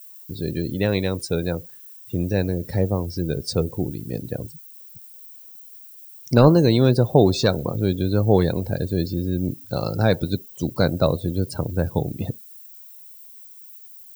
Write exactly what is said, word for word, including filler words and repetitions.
所以就一辆一辆车这样停在那个开放式的车库里面这样子。然后那个因为是后巷嘛，所以就是后阳台，所以其实呃它也不是主干道，所以就藏在后面。